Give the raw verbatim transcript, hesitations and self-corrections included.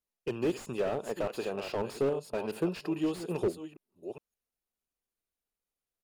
Im nächsten Jahr ergab sich eine Chance bei den Filmstudios in Rom.